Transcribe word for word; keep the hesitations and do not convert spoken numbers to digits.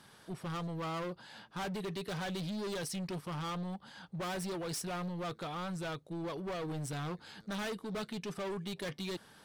ufahamu wao, hadi katika hali hiyo ya sintofahamu baadhi ya waislamu wakaanza kuwaua wenzao, na haikubaki tofauti katika